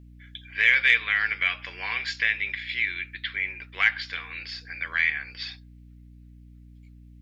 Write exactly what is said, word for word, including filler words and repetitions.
There they learn about the long-standing feud between the Blackstones and the Rands.